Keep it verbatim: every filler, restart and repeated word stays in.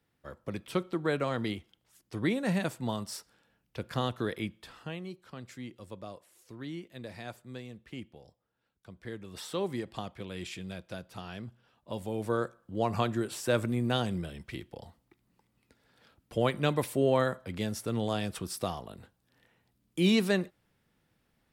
But it took the Red Army three and a half months to conquer a tiny country of about three and a half million people compared to the Soviet population at that time of over one hundred seventy-nine million people. Point number four against an alliance with Stalin. Even